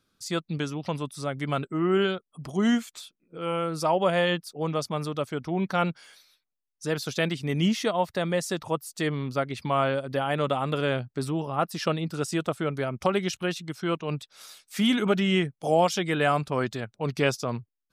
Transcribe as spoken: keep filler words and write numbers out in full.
Besuchen sozusagen, wie man Öl prüft, äh, sauber hält und was man so dafür tun kann. Selbstverständlich eine Nische auf der Messe. Trotzdem, sage ich mal, der eine oder andere Besucher hat sich schon interessiert dafür und wir haben tolle Gespräche geführt und viel über die Branche gelernt heute und gestern.